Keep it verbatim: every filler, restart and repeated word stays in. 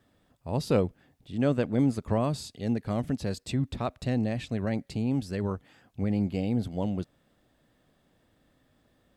Also, do you know that women's lacrosse in the conference has two top ten nationally ranked teams? They were winning games. One was